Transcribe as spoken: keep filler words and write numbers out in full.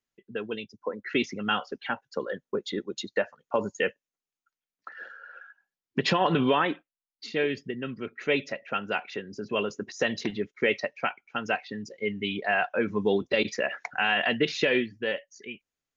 they're willing to put increasing amounts of capital in, which is which is definitely positive. The chart on the right shows the number of Createch transactions as well as the percentage of Createch tra transactions in the uh, overall data, uh, and this shows that it,